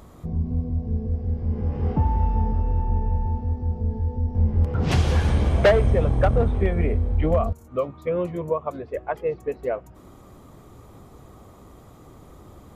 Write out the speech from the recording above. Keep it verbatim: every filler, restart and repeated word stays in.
Tey c'est le quatorze février, tu vois, donc c'est un jour boo xam ne c'est assez spécial.